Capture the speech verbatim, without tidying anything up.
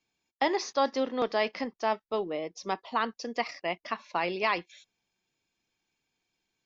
Yn ystod diwrnodau cyntaf bywyd mae plant yn dechrau caffael iaith.